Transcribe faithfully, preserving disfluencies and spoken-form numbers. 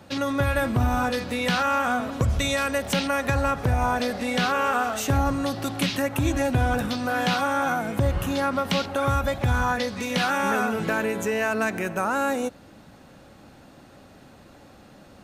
मेरे बाहर दिया उड्डियां ने चन्ना गल्लां प्यार दिया शाम नू तू किथे किदे नाल हुन्ना आ वेखिया मैं फोटो बेकार दिया मैनू डर जिहा लगदा